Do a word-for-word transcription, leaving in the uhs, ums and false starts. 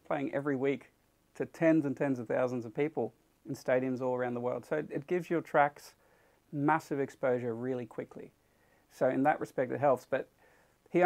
playing every week to tens and tens of thousands of people in stadiums all around the world. So it gives your tracks massive exposure really quickly. So in that respect, it helps. But